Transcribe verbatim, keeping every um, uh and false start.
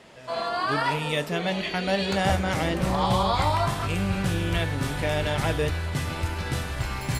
ذرية من حملنا مع نوح إنه كان عبد